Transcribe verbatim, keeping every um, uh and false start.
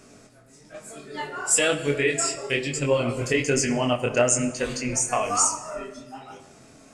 Served with it, vegetable and potatoes in one of a dozen tempting styles.